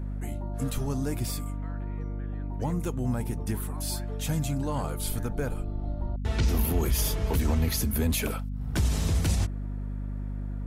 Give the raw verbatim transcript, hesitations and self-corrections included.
into a legacy, one that will make a difference, changing lives for the better. The voice of your next adventure.